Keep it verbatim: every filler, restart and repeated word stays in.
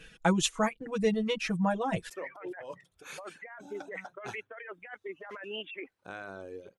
I was frightened within an inch of my life.